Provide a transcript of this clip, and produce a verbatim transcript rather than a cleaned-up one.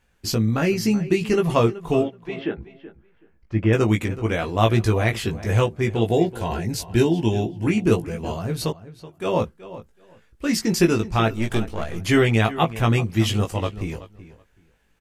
this amazing beacon of hope called Vision. Together we can put our love into action to help people of all kinds build or rebuild their lives on God. Please consider the part you can play during our upcoming Vision-a-thon appeal.